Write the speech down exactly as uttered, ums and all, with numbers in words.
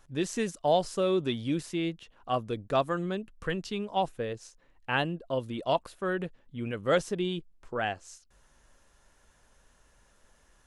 This is also the usage of the Government Printing Office and of the Oxford University Press.